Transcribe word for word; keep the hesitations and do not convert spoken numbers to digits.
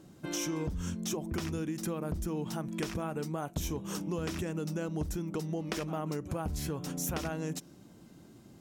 조금 느리더라도 함께 발을 맞춰 너에게는 내 모든 건 몸과 맘을 바쳐 사랑을